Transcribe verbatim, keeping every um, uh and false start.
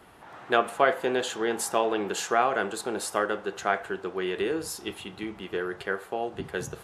Now before I finish reinstalling the shroud, I'm just going to start up the tractor the way it is. If you do, be very careful because the